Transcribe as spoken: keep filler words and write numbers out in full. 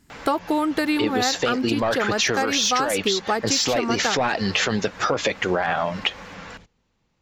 तो कोणतरी म्हळ्यार आमची चमत्कारी वास घेवपाची क्षमता.